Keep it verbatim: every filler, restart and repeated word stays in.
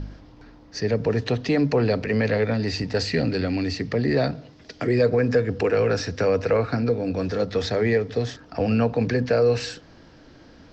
Será por estos tiempos la primera gran licitación de la municipalidad, habida cuenta que por ahora se estaba trabajando con contratos abiertos, aún no completados